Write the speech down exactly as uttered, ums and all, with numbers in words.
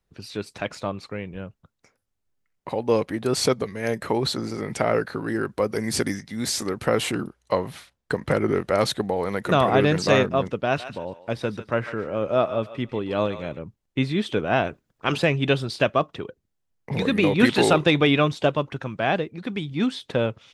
If it's just text on screen, yeah. Hold up, you just said the man coaches his entire career, but then you said he's used to the pressure of competitive basketball in a No, I competitive didn't say of environment. the basketball. I said the pressure of, of people yelling at him. He's used to that. I'm saying he doesn't step up to it. You Well, could you be know, used to people, something, but you don't step up to combat it. You could be used to